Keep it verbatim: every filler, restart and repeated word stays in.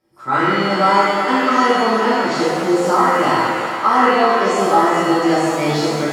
Crying Life and Audible membership through Saga. Audible is the ultimate destination for